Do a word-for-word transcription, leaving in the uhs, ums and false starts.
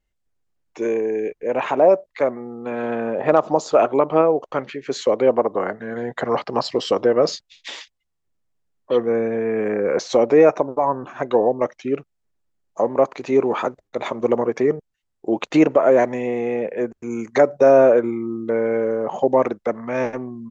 آه، الرحلات كان آه، هنا في مصر أغلبها، وكان في في السعودية برضه يعني يعني يمكن رحت مصر والسعودية بس. آه، السعودية طبعا حج وعمرة كتير، عمرات كتير وحج الحمد لله مرتين وكتير بقى يعني. الجدة، الخبر، الدمام،